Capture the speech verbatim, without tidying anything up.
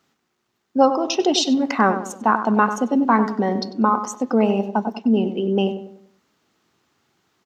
Local tradition recounts that the massive embankment marks the grave of a community mate.